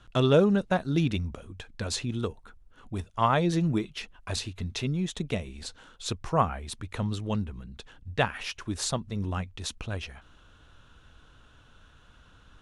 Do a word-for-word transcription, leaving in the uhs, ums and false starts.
Alone at that leading boat does he look, with eyes in which, as he continues to gaze, surprise becomes wonderment, dashed with something like displeasure.